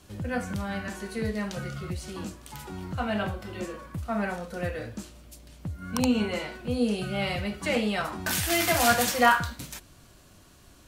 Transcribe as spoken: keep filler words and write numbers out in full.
プラスマイナス充電もできるし、カメラも撮れる。カメラも撮れる。いいね、いいね、めっちゃいいやん。続いても私だ。